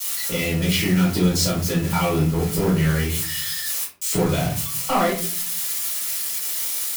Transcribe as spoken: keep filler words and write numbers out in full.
and make sure you're not doing something out of the ordinary for that. All right.